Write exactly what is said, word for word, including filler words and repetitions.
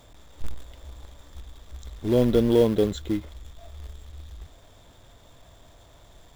Лондон лондонский.